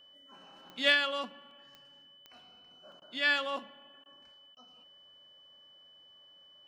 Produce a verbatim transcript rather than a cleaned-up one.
Yellow. Yellow.